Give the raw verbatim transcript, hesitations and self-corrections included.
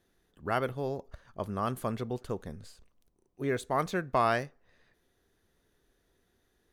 rabbit hole of non-fungible tokens. We are sponsored by